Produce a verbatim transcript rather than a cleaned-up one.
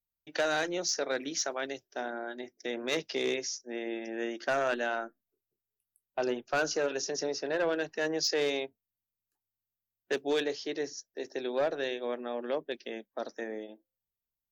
cada año se realiza va en esta en este mes que es eh, dedicado a la a la infancia y adolescencia misionera. Bueno, este año se se pudo elegir es, este lugar de Gobernador López, que es parte de